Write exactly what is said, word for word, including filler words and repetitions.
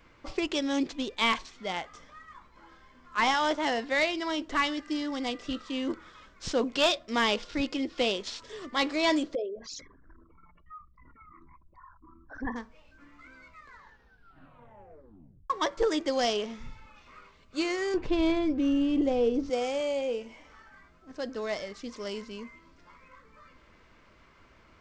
freaking moon to be asked that. I always have a very annoying time with you when I teach you, so get my freaking face. My granny face. I want to lead the way. You can be lazy. That's what Dora is. She's lazy.